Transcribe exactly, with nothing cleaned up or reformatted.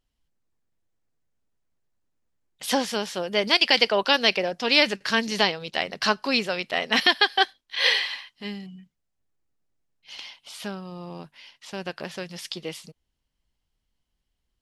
そうそうそう。で、何書いてるかわかんないけど、とりあえず漢字だよ、みたいな。かっこいいぞ、みたいな。うん。そう。そう、だからそういうの好きですね。